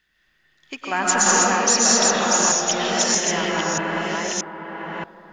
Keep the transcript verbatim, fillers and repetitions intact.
He glances at his